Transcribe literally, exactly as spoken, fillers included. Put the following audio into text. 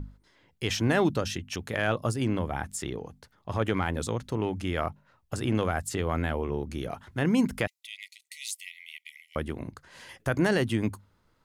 És ne utasítsuk el az innovációt. A hagyomány az ortológia, az innováció a neológia. Mert mindkettőnek a küzdelmében vagyunk. Tehát ne legyünk